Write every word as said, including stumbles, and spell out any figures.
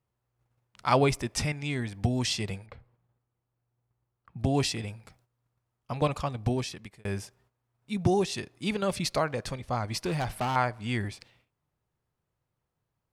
I wasted ten years bullshitting. Bullshitting. I'm going to call it bullshit because you bullshit. Even though if you started at twenty-five, you still have five years.